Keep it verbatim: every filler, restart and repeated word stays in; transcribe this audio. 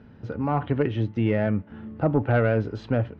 Markovic is D M, Pablo Perez, Smith,